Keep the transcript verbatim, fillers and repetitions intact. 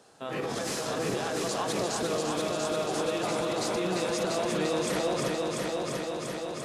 Ja, het was afstandsspel volledig voor ons team. De eerste helft heel veel.